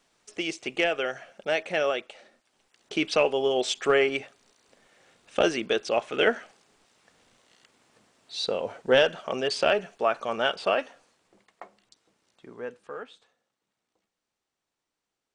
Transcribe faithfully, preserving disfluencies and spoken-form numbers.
these together, and that kind of like keeps all the little stray fuzzy bits off of there. So red on this side, black on that side. Do red first.